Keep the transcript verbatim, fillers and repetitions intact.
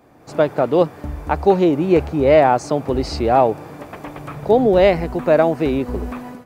Espectador, a correria que é a ação policial, como é recuperar um veículo?